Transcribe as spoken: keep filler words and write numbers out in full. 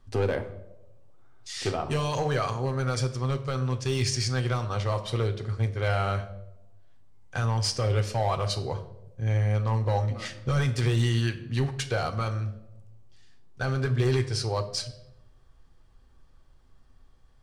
Då är det tyvärr. Ja, oh ja. Och jag menar, sätter man upp en notis till sina grannar så absolut, då kanske inte det är någon större fara så. Eh, någon gång. Nu har inte vi gjort det, men nej, men det blir lite så att